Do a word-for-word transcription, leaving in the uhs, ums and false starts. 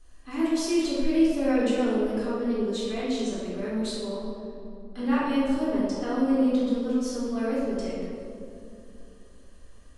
I had received a pretty thorough drill in the common English branches at the grammar school, and at my employment I only needed a little simple arithmetic.